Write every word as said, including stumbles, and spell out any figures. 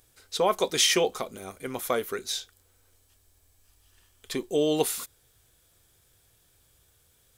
So I've got this shortcut now in my favourites to all of